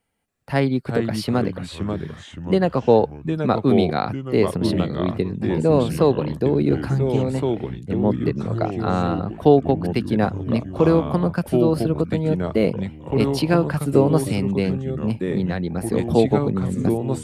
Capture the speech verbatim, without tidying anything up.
大陸とか島でか。で、なんかこう、まあ、海があって、その島が浮いてるんだけど、相互にどういう関係をね、持ってるのか、あ広告的な、ね、これをこの活動をすることによって、え違う活動の宣伝、ね、になりますよ。広告になります。